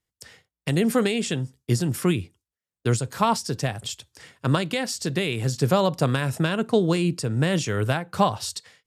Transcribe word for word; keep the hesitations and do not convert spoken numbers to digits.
And information isn't free. There's a cost attached, and my guest today has developed a mathematical way to measure that cost